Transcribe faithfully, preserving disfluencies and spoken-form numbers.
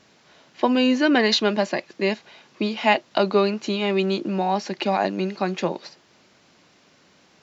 from a user management perspective, we had a growing team and we need more secure admin controls